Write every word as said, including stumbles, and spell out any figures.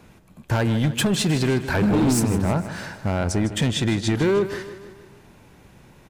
다 이 육천 시리즈를 달고 음. 있습니다. 아, 그래서 육천 시리즈를